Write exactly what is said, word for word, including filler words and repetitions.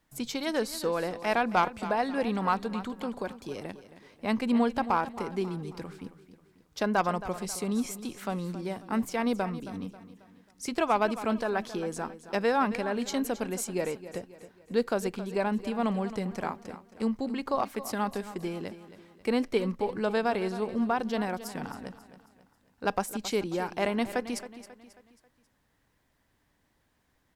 Sicilia del Sole era il bar più bello e rinomato di tutto il quartiere e anche di molta parte dei limitrofi. Ci andavano professionisti, famiglie, anziani e bambini. Si trovava di fronte alla chiesa e aveva anche la licenza per le sigarette, due cose che gli garantivano molte entrate e un pubblico affezionato e fedele, che nel tempo lo aveva reso un bar generazionale. La pasticceria era in effetti